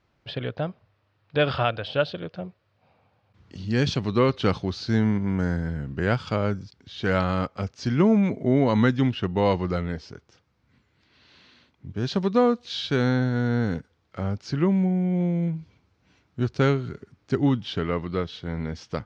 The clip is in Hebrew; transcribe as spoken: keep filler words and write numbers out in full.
של יותם? דרך העדשה של יותם? יש עבודות שאנחנו עושים uh, ביחד, שהצילום הוא המדיום שבו העבודה נעשית. ויש עבודות שהצילום הוא יותר תיעוד של העבודה שנעשתה.